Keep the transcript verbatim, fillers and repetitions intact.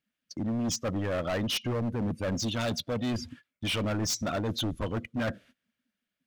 das Innenminister wie er reinstürmte mit seinen Sicherheitsbodies, die Journalisten alle zu Verrückten